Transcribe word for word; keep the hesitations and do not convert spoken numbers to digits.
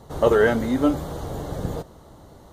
Other end even.